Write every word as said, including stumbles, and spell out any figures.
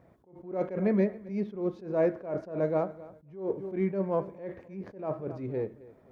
को पूरा करने में तीस रोज से ज़ायद का अरसा लगा, जो फ्रीडम ऑफ एक्ट की खिलाफ वर्जी है।